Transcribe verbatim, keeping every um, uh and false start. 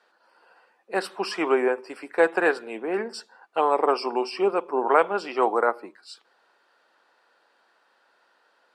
És possible identificar tres nivells en la resolució de problemes geogràfics.